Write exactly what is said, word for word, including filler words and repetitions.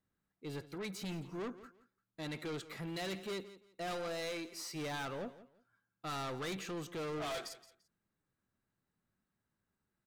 is a three-team group, and it goes Connecticut, L A, Seattle. Uh, Rachel's goes... Uh,